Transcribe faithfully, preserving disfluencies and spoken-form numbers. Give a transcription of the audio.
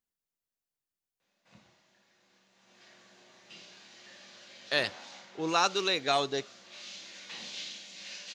É, o lado legal da